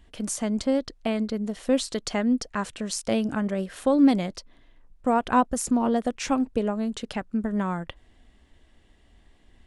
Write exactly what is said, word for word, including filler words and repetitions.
consented, and in the first attempt, after staying under a full minute, brought up a small leather trunk belonging to Captain Bernard.